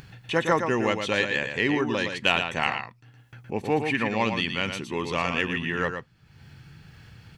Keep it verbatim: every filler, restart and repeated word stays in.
check out their website at hayward lakes dot com. Well, folks, you know, one of the events that goes on every year up